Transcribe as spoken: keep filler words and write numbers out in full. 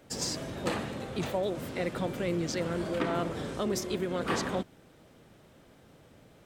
Evolve at a company in New Zealand where um, almost everyone is confident.